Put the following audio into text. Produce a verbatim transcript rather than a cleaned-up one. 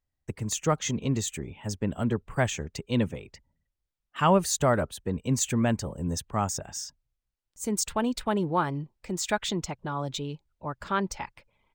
the construction industry has been under pressure to innovate. How have startups been instrumental in this process? Since twenty twenty-one, construction technology, or ConTech,